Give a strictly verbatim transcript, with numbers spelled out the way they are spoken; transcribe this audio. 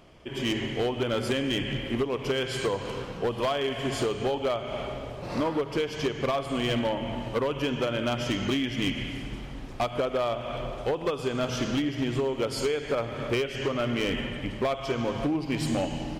ovdje na zemlji i vrlo često odvajajući se od Boga mnogo češće praznujemo rođendane naših bližnjih, a kada odlaze naši bližnji iz ovoga sveta teško nam je i plačemo, tužni smo